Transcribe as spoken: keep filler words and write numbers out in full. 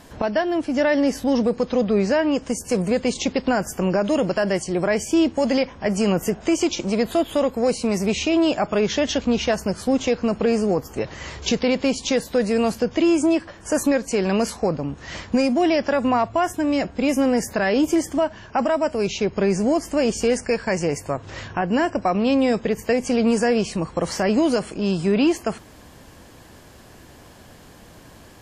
По данным Федеральной службы по труду и занятости, в две тысячи пятнадцатом году работодатели в России подали одиннадцать тысяч девятьсот сорок восемь извещений о происшедших несчастных случаях на производстве. четыре тысячи сто девяносто три из них со смертельным исходом. Наиболее травмоопасными признаны строительство, обрабатывающее производство и сельское хозяйство. Однако, по мнению представителей независимых профсоюзов и юристов,